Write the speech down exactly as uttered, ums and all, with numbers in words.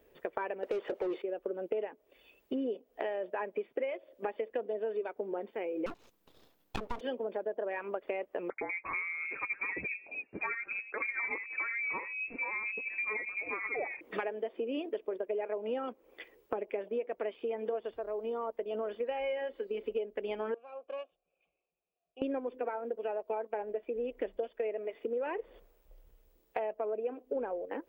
que fa ara mateix la policia de Formentera i els d'antistrés va ser el que més els hi va convèncer a ella. Entonces hem començat a treballar amb aquest... Amb... Vàrem decidir, després d'aquella reunió, perquè el dia que apareixien dos a la reunió tenien unes idees, el dia següent tenien unes altres, i no ens acabàvem de posar d'acord, vàrem decidir que els dos que eren més similars eh, parlaríem una a una.